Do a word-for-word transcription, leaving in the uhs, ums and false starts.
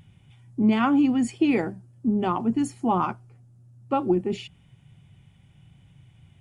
Now he was here, not with his flock, but with a sheep.